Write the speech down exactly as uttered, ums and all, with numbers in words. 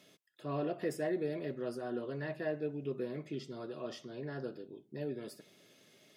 تا حالا پسری بهم ابراز علاقه نکرده بود و بهم پیشنهاد آشنایی نداده بود. نمیدونستم